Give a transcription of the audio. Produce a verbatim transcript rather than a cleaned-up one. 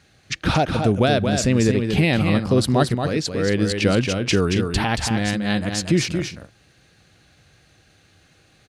cut of the web in the same way that it can on a closed marketplace where it is judge, jury, taxman, and executioner.